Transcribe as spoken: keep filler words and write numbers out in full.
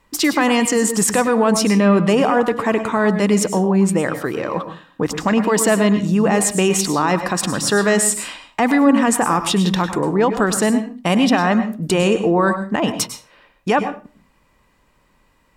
To your finances, Discover wants you to know they are the credit card that is always there for you. With twenty-four seven U S-based live customer service, everyone has the option to talk to a real person anytime, day or night. Yep.